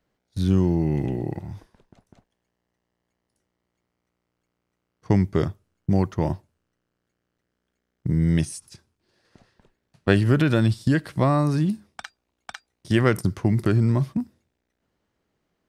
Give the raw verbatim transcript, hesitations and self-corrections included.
So. Pumpe. Motor. Mist. Weil ich würde dann hier quasi jeweils eine Pumpe hinmachen.